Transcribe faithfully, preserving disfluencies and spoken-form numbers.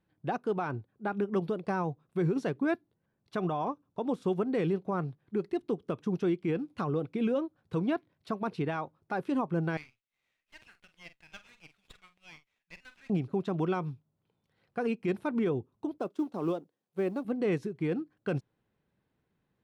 đã cơ bản đạt được đồng thuận cao về hướng giải quyết. Trong đó có một số vấn đề liên quan được tiếp tục tập trung cho ý kiến, thảo luận kỹ lưỡng, thống nhất trong ban chỉ đạo tại phiên họp lần này. Nhất là tầm nhìn từ năm hai nghìn không trăm ba mươi đến năm hai nghìn không trăm bốn mươi lăm. Các ý kiến phát biểu cũng tập trung thảo luận về năm vấn đề dự kiến cần